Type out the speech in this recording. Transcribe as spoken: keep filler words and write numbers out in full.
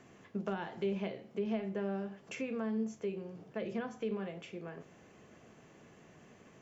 but they had they have the three months thing like you cannot stay more than three months